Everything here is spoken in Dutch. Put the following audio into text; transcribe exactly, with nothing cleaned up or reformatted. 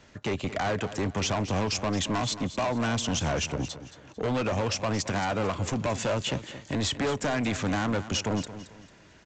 keek ik uit op de imposante hoogspanningsmast die pal naast ons huis stond. Onder de hoogspanningsdraden lag een voetbalveldje en een speeltuin die voornamelijk bestond